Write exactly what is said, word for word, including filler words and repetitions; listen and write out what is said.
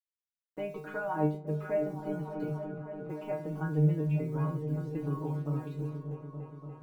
They decried the present dynasty, but kept them under military rather than civil authority.